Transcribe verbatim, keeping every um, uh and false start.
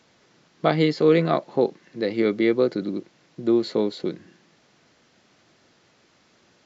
but he is holding out hope that he will be able to do do so soon